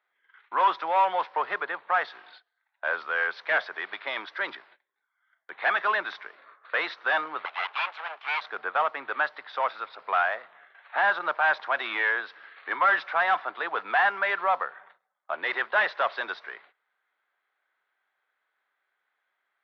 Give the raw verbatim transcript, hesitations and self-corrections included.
rose to almost prohibitive prices as their scarcity became stringent. The chemical industry, faced then with the gargantuan task of developing domestic sources of supply, has in the past twenty years emerged triumphantly with man-made rubber, a native dyestuffs industry.